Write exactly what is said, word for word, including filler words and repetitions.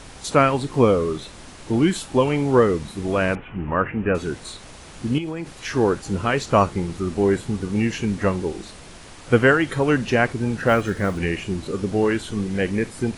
Styles of clothes. The loose flowing robes of the lads from the Martian deserts. The knee-length shorts and high stockings of the boys from the Venusian jungles. The vari-colored jacket and trouser combinations of the boys from the magnificent